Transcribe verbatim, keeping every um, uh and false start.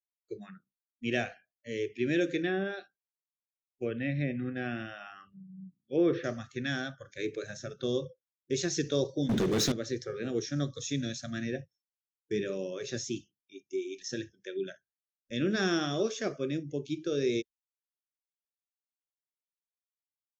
¿Cómo no? Mirá, eh, primero que nada, pones en una olla más que nada, porque ahí puedes hacer todo. Ella hace todo junto, por eso me parece extraordinario, porque yo no cocino de esa manera, pero ella sí, este, y le sale espectacular. En una olla pones un poquito de